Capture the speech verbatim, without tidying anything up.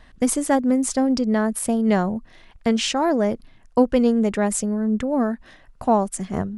Missus Edmonstone did not say no, and Charlotte, opening the dressing room door, called to him.